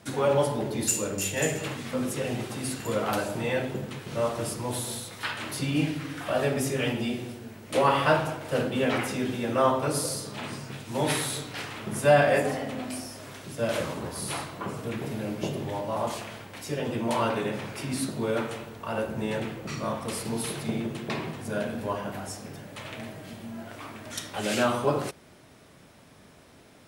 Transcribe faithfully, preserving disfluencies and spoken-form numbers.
سكوير مظبوط تي سكوير مش هيك؟ فبصير عندي تي سكوير على اثنين ناقص نص تي، بعدين بصير عندي واحد تربيع بتصير هي ناقص نص زائد زائد نص، هذول الاثنين بيشتغلوا مع بعض، بتصير عندي المعادلة تي سكوير على اثنين ناقص نص تي زائد واحد على ستة. هلا ناخذ